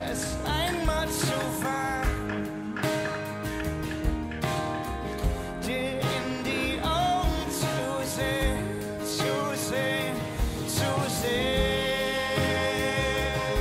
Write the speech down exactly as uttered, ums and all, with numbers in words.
Es ain't much so fine. In the old Susie, Susie, Susie.